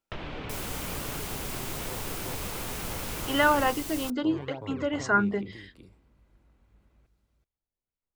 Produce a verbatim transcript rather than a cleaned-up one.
Y la verdad que sería interi- interesante.